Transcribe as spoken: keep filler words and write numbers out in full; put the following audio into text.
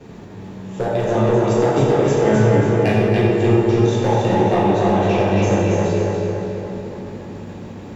For example, we started to experiment with aggregate field drill spots and we found its on a Japanese analysis.